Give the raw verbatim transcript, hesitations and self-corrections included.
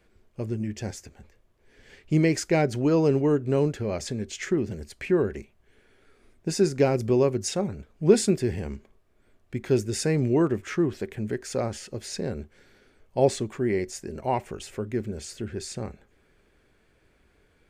of the New Testament. He makes God's will and word known to us in its truth and its purity. This is God's beloved Son. Listen to him, because the same word of truth that convicts us of sin also creates and offers forgiveness through his Son.